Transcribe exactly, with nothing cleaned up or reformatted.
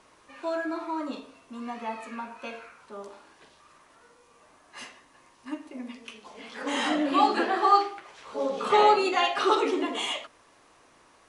ホールの方にみんなで集まってとなんていうんだっけ、講義台講義台